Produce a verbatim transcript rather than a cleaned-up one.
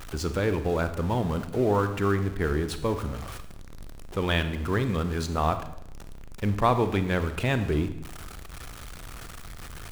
is available at the moment or during the period spoken of. The land in Greenland is not, and probably never can be,